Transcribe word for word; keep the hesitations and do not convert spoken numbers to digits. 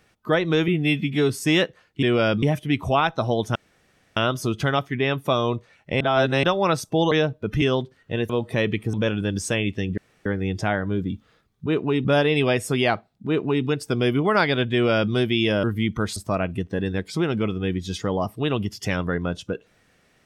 Great movie. You need to go see it. You, uh, you have to be quiet the whole time. Um, so turn off your damn phone. And uh, they don't want to spoil it for you, but peeled, and it's okay because it's better than to say anything during the entire movie. We, we, but anyway, so yeah, we we went to the movie. We're not going to do a movie uh, review. Person thought I'd get that in there because we don't go to the movies just real often. We don't get to town very much, but